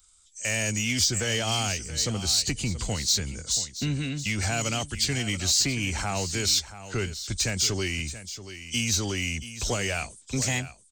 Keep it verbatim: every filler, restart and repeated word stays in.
and the use of A I and some of the sticking points in this, mm-hmm. you have an opportunity to see how this could potentially easily play out. Okay.